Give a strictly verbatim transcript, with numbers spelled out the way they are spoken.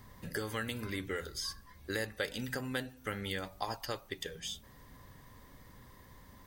The governing Liberals, led by incumbent Premier Arthur Peters.